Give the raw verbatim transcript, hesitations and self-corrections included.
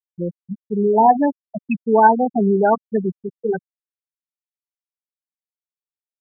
Criades situades en llocs de difícil accés.